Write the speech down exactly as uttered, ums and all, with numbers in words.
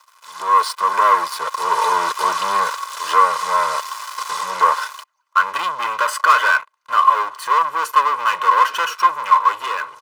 доставляються одні вже на нулях. Андрій Бінда скаже, на аукціон виставив найдорожче, що в нього є.